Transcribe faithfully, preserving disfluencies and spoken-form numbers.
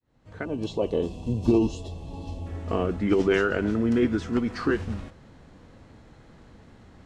Kind of just like a ghost uh, deal there, and then we made this really trick